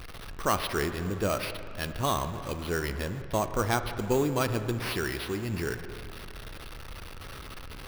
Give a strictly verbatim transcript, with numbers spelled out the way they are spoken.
prostrate in the dust, and Tom, observing him, thought perhaps the bully might have been seriously injured.